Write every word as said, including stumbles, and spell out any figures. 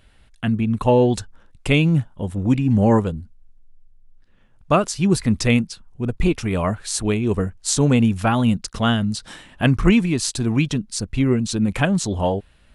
and been called King of Woody Morven. But he was content with a patriarch's sway over so many valiant clans, and previous to the regent's appearance in the council hall,